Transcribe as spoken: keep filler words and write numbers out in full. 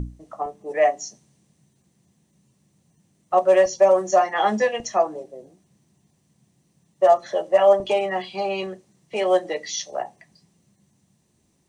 in Konkurrenzen. Aber es wollen seine andere Talmidim, welche wollen gehen heim feelendig schlecht.